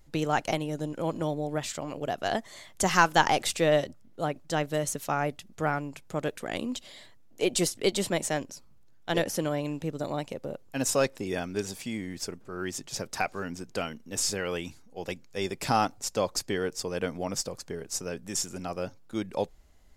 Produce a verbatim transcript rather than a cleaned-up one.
be like any other normal restaurant or whatever, to have that extra like diversified brand product range, it just it just makes sense. I know it's annoying and people don't like it, but... And it's like the um, there's a few sort of breweries that just have tap rooms that don't necessarily, or they, they either can't stock spirits or they don't want to stock spirits. So they, this is another good